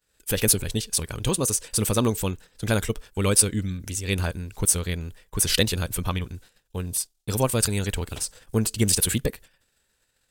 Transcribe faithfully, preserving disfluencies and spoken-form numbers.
vielleicht kennst du vielleicht nicht, ist doch egal. Und Toastmasters ist so eine Versammlung von, so ein kleiner Club, wo Leute üben, wie sie Reden halten, kurze Reden, kurze Ständchen halten für ein paar Minuten und ihre Wortwahl trainieren, Rhetorik, alles. Und die geben sich dazu Feedback.